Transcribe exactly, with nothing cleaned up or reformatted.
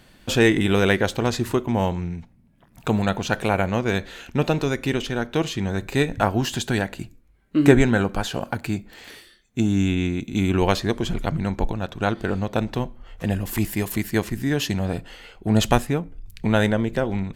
No sé, y lo de la ikastola sí fue como, como una cosa clara, ¿no? De, no tanto de quiero ser actor, sino de que a gusto estoy aquí. Uh-huh. Qué bien me lo paso aquí. Y, y luego ha sido pues el camino un poco natural, pero no tanto en el oficio, oficio, oficio, sino de un espacio, una dinámica, un,